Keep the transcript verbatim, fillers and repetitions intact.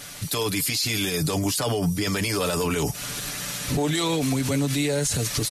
Todo difícil. Don Gustavo, bienvenido a la W. Julio, muy buenos días a tus